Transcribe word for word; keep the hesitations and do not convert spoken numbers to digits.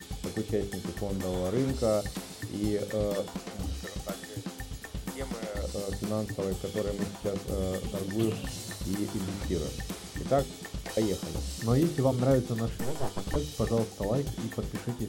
как участники фондового рынка и э, так, темы э, финансовые, которые мы сейчас э, торгуем и инвестируем. Итак, поехали. Но если вам нравится наш видео, поставьте, пожалуйста, лайк и подпишитесь